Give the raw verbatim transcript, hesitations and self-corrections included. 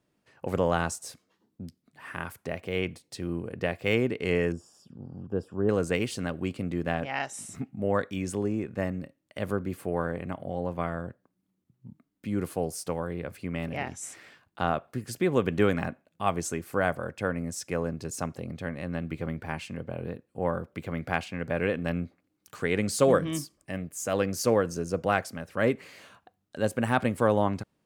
over the last half decade to a decade is this realization that we can do that Yes. more easily than ever before in all of our beautiful story of humanity. Yes. Uh, because people have been doing that obviously forever, turning a skill into something and turn and then becoming passionate about it, or becoming passionate about it and then creating swords and selling swords as a blacksmith, right? That's been happening for a long time.